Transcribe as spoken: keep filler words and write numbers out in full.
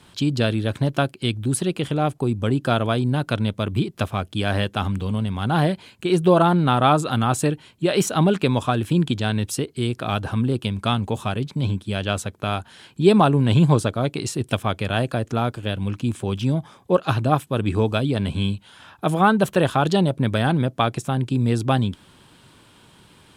बातचीत जारी रखने तक एक दूसरे के खिलाफ कोई बड़ी कार्रवाई न करने पर भी इत्तफाक किया है। ताहम दोनों ने माना है कि इस दौरान नाराज़ अनासिर या इस अमल के मुखालिफिन की जानिब से एक आध हमले के इम्कान को खारिज नहीं किया जा सकता। ये मालूम नहीं हो सका कि इस इत्तफाक राय का इतलाक गैर मुल्की फ़ौजियों और अहदाफ पर भी होगा या नहीं। अफ़गान दफ्तर ख़ारजा ने अपने बयान में पाकिस्तान की मेज़बानी